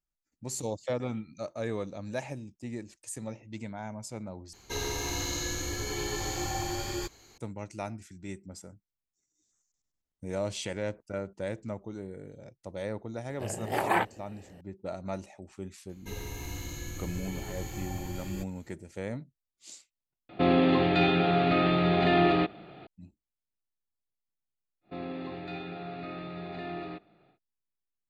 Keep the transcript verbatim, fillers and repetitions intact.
بص هو فعلا آه، ايوه الاملاح اللي بتيجي الكيس الملح اللي بيجي معاها مثلا، او زيت البهارات اللي عندي في البيت مثلا، هي اه الشعريه بتا- بتاعتنا وكل طبيعيه وكل حاجه، بس انا بحط البهارات اللي عندي في البيت بقى، ملح وفلفل وكمون والحاجات دي وليمون وكده، فاهم.